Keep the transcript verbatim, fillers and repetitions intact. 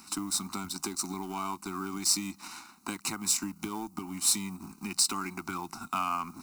too. Sometimes it takes a little while to really see that chemistry build, but we've seen it starting to build. Um,